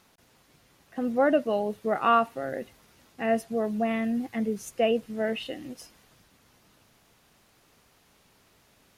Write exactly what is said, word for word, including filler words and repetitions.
Convertibles were offered, as were van and estate versions.